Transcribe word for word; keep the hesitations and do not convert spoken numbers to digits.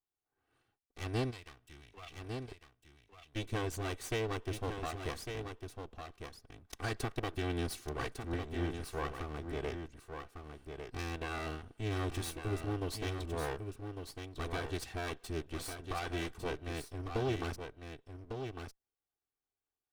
And then they don't do it. And then they don't do it. Because, like, say, like this whole podcast, say, like this whole podcast thing. I talked about doing this for like three years before I finally did it. Before I finally did it. And, uh, you know, just it was one of those things where it was one of those things like I just had to just buy the equipment and bully my equipment and bully my.